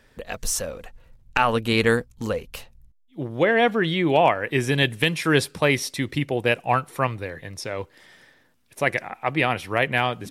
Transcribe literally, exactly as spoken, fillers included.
Episode Alligator Lake. Wherever you are is an adventurous place to people that aren't from there. And so it's like, I'll be honest, right now, this